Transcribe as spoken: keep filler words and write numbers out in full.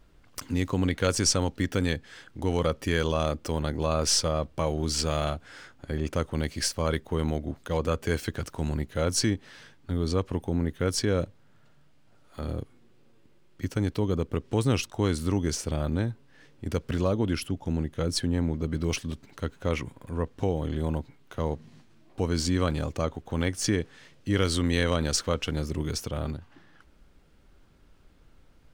Nije komunikacija samo pitanje govora tijela, tona glasa, pauza ili tako nekih stvari koje mogu kao dati efekat komunikaciji, nego zapravo komunikacija a, pitanje toga da prepoznaš tko je s druge strane i da prilagodiš tu komunikaciju njemu da bi došlo do, kako kažu, rapport ili ono kao povezivanje, ali tako, konekcije i razumijevanja, shvaćanja s druge strane.